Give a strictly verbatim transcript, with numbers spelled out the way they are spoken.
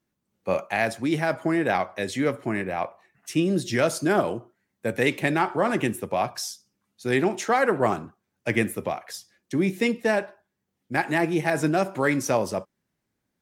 But as we have pointed out, as you have pointed out, teams just know that they cannot run against the Bucs, so they don't try to run against the Bucs. Do we think that Matt Nagy has enough brain cells up